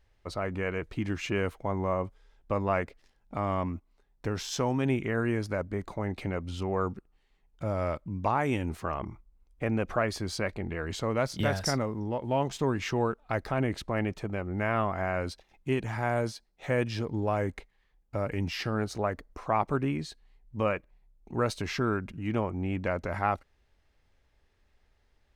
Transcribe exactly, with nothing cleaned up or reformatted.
I get it. Peter Schiff, One Love. But like, um, there's so many areas that Bitcoin can absorb uh, buy-in from, and the price is secondary. So that's yes. that's kind of lo- long story short. I kind of explain it to them now as it has hedge-like, uh, insurance-like properties, but rest assured, you don't need that to happen.